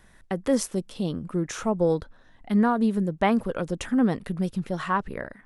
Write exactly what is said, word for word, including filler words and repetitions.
At this the king grew troubled, and not even the banquet or the tournament could make him feel happier.